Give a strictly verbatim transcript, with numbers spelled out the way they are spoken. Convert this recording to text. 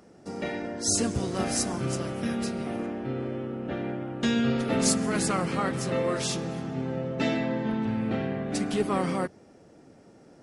Simple love songs like that to you. To express our hearts in worship. To give our heart